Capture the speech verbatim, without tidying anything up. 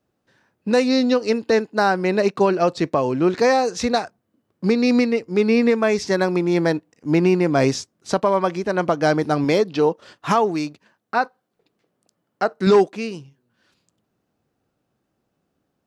na yun yung intent namin na i-call out si Paulul. Kaya sina minimini, minimize niya ng minimin, minimize sa pamamagitan ng paggamit ng medyo, hawig, at at low-key.